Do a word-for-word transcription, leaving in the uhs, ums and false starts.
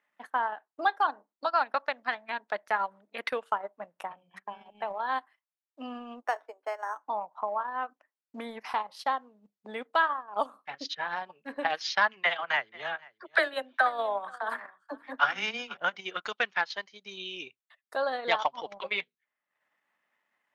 ค่ะ เมื่อก่อน เมื่อก่อนก็เป็นพนักงานประจำ eight to five เหมือนกันค่ะ แต่ว่า อืม ตัดสินใจลาออก เพราะว่ามี passion หรือเปล่า? passion passion แนวไหนอะ? ก็ไปเรียนต่อค่ะ เฮ้ย เออ ดี เออ ก็เป็น passion ที่ดี ก็เลยลอย่างาของผมก็มี